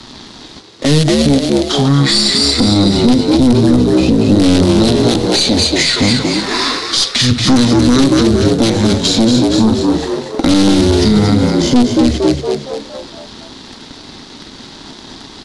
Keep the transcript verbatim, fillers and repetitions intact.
Ce qui permet de par exemple euh,